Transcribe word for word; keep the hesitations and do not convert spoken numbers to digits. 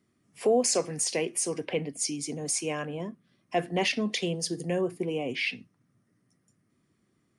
Four sovereign states or dependencies in Oceania have national teams with no affiliation.